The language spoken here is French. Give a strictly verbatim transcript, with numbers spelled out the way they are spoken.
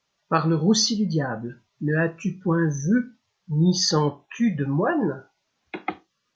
Par le roussi du diable ! ne has-tu point veu, n'y sens-tu de moine ?